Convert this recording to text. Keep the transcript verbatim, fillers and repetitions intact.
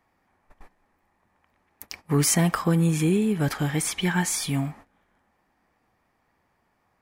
Vous synchronisez votre respiration